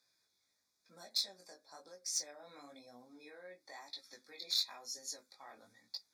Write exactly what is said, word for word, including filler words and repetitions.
Much of the public ceremonial mirrored that of the British Houses of Parliament.